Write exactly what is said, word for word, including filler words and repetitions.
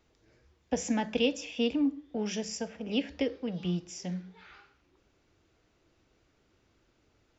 посмотреть фильм ужасов лифты убийцы